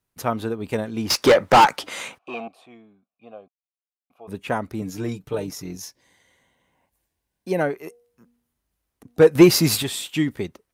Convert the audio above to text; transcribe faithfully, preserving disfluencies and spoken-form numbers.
time so that we can at least get back into, you know, for the Champions League places. You know, it, but this is just stupid.